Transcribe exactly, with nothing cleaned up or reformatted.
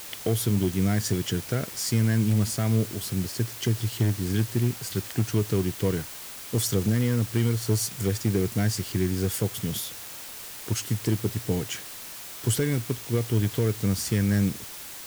осем до единайсет вечерта Си Ен Ен има само осемдесет и четири хиляди зрители сред ключовата аудитория, в сравнение, например, с двеста и деветнайсет хиляди за Fox News. Почти три пъти повече. Последният път, когато аудиторията на Си Ен Ен